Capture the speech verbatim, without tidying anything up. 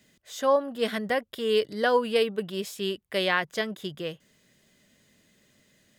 ꯁꯣꯝꯒꯤ ꯍꯟꯗꯛꯀꯤ ꯂꯧ ꯌꯩꯕꯒꯤꯁꯤ ꯀꯌꯥ ꯆꯪꯈꯤꯒꯦ?